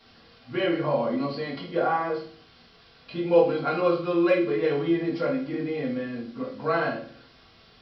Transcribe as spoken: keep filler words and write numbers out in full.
Very hard, you know what I'm saying? Keep your eyes, keep them open. I know it's a little late, but yeah, we in here trying to get it in, man. Grind.